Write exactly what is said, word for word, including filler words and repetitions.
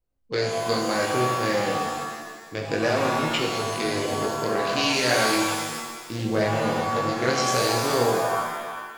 Pues con maestros me, me peleaba mucho porque los corregía y, y bueno, también gracias a eso